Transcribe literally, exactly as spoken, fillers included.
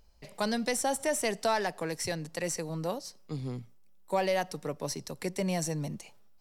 Cuando empezaste a hacer toda la colección de tres segundos, uh-huh. ¿cuál era tu propósito? ¿Qué tenías en mente?